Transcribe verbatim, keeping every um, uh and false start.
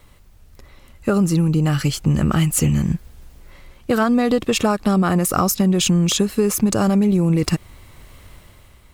Hören Sie nun die Nachrichten im Einzelnen. Iran meldet Beschlagnahme eines ausländischen Schiffes mit einer Million Liter